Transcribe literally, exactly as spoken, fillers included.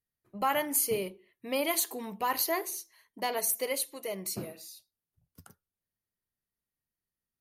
Varen ser meres comparses de les tres potències.